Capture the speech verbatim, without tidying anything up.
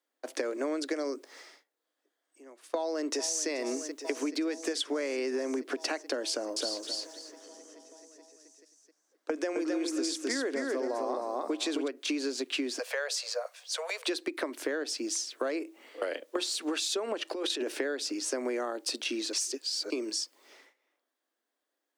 left out. No one's going to, you know, fall into sin. If we do it this way, then we protect ourselves. But then we lose the spirit of the law, which is what Jesus accused the Pharisees of. So we've just become Pharisees, right? Right. We're we're so much closer to Pharisees than we are to Jesus, it seems.